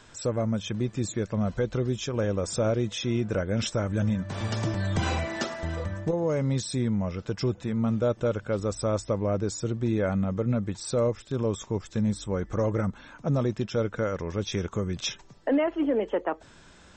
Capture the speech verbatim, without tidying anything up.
Sa vama će biti Svjetlana Petrović, Lejla Sarić i Dragan Štavljanin. U ovoj emisiji možete čuti: mandatarka za sastav vlade Srbije Ana Brnabić saopštila u Skupštini svoj program, analitičarka Ruža Ćirković. Ne sviđa mi se tako.